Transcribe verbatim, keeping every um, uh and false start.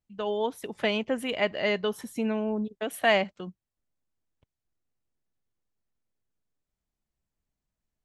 Doce, o fantasy é, é doce assim no nível certo.